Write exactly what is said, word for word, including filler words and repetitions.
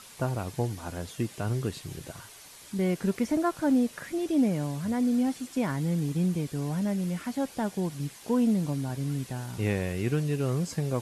다라고 말할 수 있다는 것입니다. 네, 그렇게 생각하니 큰일이네요. 하나님이 하시지 않은 일인데도 하나님이 하셨다고 믿고 있는 것 말입니다. 예, 이런 일은 생각